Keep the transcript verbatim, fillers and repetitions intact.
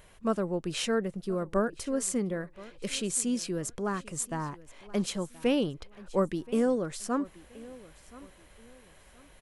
Mother will be sure to think you are burnt to a cinder if she sees you as black as that, and she'll faint or be ill or something.